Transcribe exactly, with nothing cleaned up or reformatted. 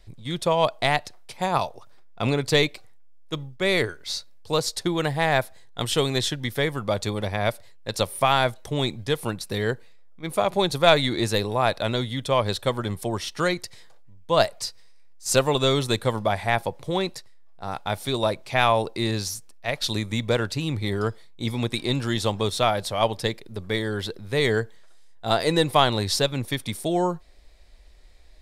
Utah at Cal. I'm going to take the Bears plus two and a half. I'm showing they should be favored by two and a half. That's a five-point difference there. I mean, five points of value is a lot. I know Utah has covered in four straight, but several of those they covered by half a point. Uh, I feel like Cal is actually the better team here, even with the injuries on both sides. So I will take the Bears there. Uh, and then finally, seven fifty-four.